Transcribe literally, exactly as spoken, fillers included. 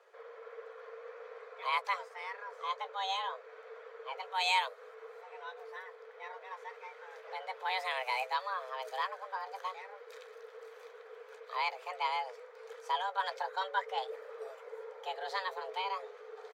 Ahí está. Ahí está el pollero. Ahí está el pollero. Vende pollo, señor Mercadito. Vamos a aventurarnos, compa, a ver qué tal. A ver, gente, a ver. Saludos para nuestros compas que, que cruzan la frontera.